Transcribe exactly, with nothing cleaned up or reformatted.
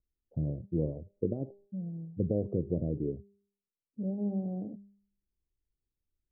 uh, world. So that's mm. the bulk of what I do. Yeah.